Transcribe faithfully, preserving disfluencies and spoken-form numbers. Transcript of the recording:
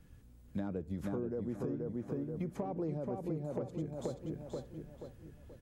Now that you've now heard, that everything, you've heard everything, you probably, you have, probably a few have questions. questions. questions.